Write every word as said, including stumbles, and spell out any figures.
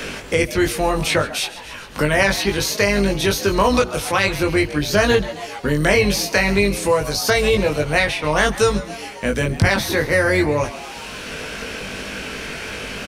Eighth Reformed Church. I'm going to ask you to stand in just a moment. The flags will be presented. Remain standing for the singing of the national anthem, and then Pastor Harry will